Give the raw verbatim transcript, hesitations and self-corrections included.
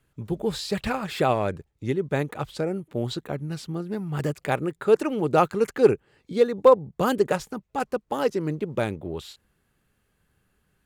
بہٕ گوس سیٹھاہ شاد ییٚلہ بینک افسرن پونسہٕ کڈنس منٛز مےٚ مدد کرنہٕ خٲطرٕ مداخلت کٔر ییٚلہ بہٕ بنٛد گژھنہٕ پتہٕ پانژِ مِنٹہِ بینک گوس۔